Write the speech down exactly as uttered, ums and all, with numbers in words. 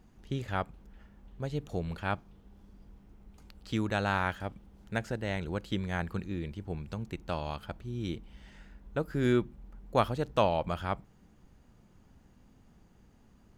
พี่ครับไม่ใช่ผมครับคิวดาราครับนักแสดงหรือว่าทีมงานคนอื่นที่ผมต้องติดต่อครับพี่แล้วคือกว่าเขาจะตอบอะครับ